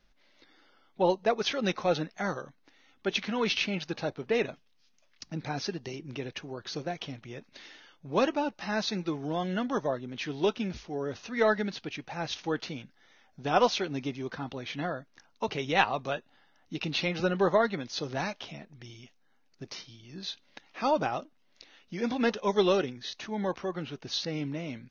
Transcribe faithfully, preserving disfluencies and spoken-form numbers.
Well, that would certainly cause an error, but you can always change the type of data and pass it a date and get it to work, so that can't be it. What about passing the wrong number of arguments? You're looking for three arguments, but you passed fourteen. That'll certainly give you a compilation error. Okay, yeah, but you can change the number of arguments, so that can't be the tease. How about you implement overloadings, two or more programs with the same name?